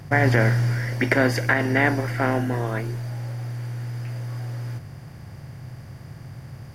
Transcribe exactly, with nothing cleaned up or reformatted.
Rather, because I never found mine.